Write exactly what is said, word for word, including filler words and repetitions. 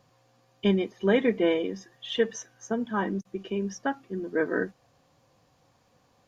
In its later days, ships sometimes became stuck in the river.